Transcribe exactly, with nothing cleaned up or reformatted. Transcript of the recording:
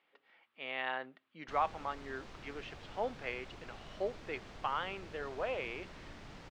and you drop them on your dealership's homepage and hope they find their way